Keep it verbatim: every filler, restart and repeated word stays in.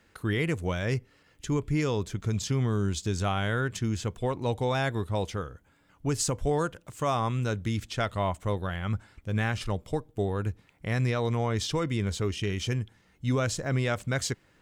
creative way to appeal to consumers' desire to support local agriculture. With support from the Beef Checkoff Program, the National Pork Board, and the Illinois Soybean Association, U S M E F Mexico